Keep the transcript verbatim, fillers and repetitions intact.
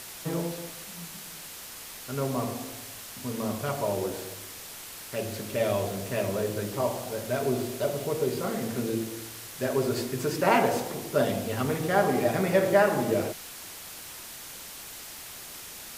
I know my, when my papa was had some cows and cattle, they, they talked, that, that was that was what they sang, because it, that was a, it's a status thing. Yeah, how many cattle you got? How many heavy cattle you got?